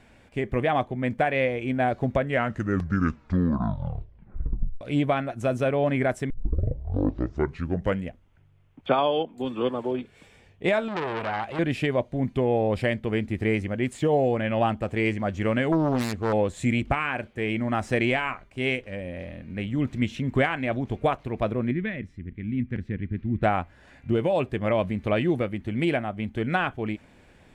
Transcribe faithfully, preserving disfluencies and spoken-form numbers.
che proviamo a commentare in compagnia anche del direttore Ivan Zazzaroni, grazie mille per farci compagnia. Ciao, buongiorno a voi. E allora, io ricevo appunto centoventitreesima edizione, novantatreesima girone unico, si riparte in una Serie A che eh, negli ultimi cinque anni ha avuto quattro padroni diversi, perché l'Inter si è ripetuta due volte, però ha vinto la Juve, ha vinto il Milan, ha vinto il Napoli.